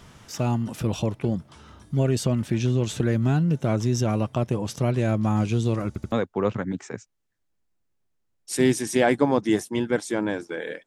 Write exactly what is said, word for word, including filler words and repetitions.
صام في الخرطوم. موريسون في جزر سليمان لتعزيز علاقات أستراليا مع جزر de puros remixes. Sí, sí, sí, hay como diez mil versiones de,